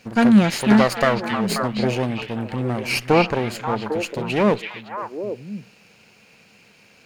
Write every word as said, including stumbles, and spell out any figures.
Конечно. Когда сталкиваюсь с напряжением, когда не понимаю, что происходит и что делать.